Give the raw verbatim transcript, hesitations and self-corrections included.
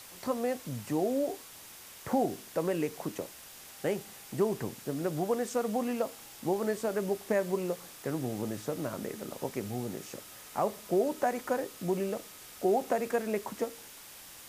प्रथमे जो तुम लिखुच नहीं जो तुमने भुवनेश्वर बुलिल भुवनेश्वर बुक फेयर बुलिल तेणु भुवनेश्वर ना देदेल ओके भुवनेश्वर आउ कौ तारिख बुलिल कौ तारिख लिखुच